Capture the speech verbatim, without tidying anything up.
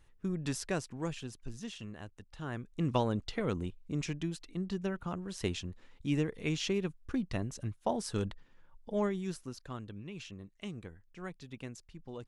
who discussed Russia's position at the time, involuntarily introduced into their conversation either a shade of pretense and falsehood or useless condemnation and anger directed against people